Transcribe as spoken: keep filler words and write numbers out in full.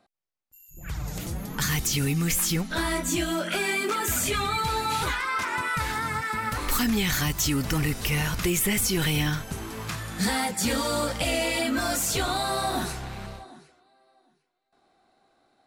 Radio Émotion. Radio Émotion. Première radio dans le cœur des Azuréens. Radio Émotion.